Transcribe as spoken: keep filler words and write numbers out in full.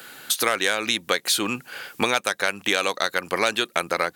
Australia Lee Baek-sun mengatakan dialog akan berlanjut antara